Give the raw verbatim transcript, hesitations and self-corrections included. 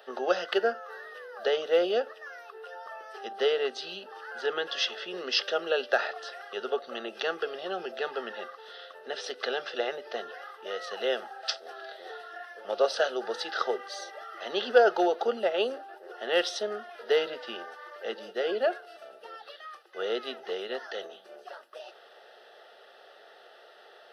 من جواها كده دايرية. الدايرة دي زي ما انتوا شايفين مش كاملة لتحت، يا دوبك من الجنب من هنا ومن الجنب من هنا. نفس الكلام في العين التانية. يا سلام، الموضوع سهل وبسيط خالص. هنيجي بقى جوه كل عين هنرسم دايرتين، ادي دايرة وادي الدايرة التانية.